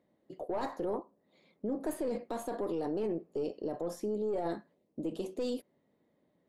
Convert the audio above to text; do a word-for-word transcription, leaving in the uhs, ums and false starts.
Y cuatro, nunca se les pasa por la mente la posibilidad de que este hijo